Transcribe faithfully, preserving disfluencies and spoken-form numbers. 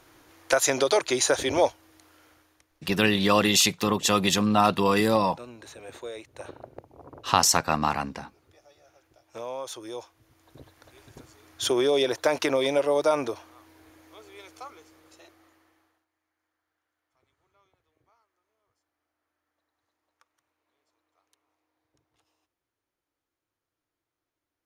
Está haciendo torque y se afirmó. 기들 열이 식도록 저기 좀 놔두어요. 하사가 말한다. No, subió. Subió y el estanque no viene rebotando.